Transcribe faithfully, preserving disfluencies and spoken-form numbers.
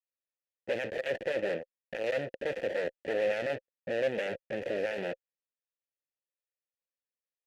They had five children, and one Christopher, Juliana, Melinda, and Susanna.